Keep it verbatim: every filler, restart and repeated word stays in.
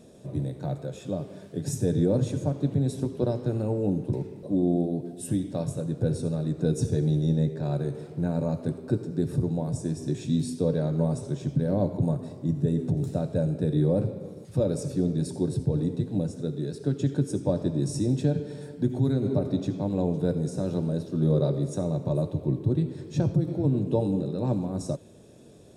bine cartea și la exterior și foarte bine structurată înăuntru, cu suita asta de personalități feminine care ne arată cât de frumoasă este și istoria noastră și preiau acum idei punctate anterior, fără să fie un discurs politic, mă străduiesc eu, ci cât se poate de sincer. De curând participam la un vernisaj al maestrului Oravițan la Palatul Culturii și apoi cu un domn la masă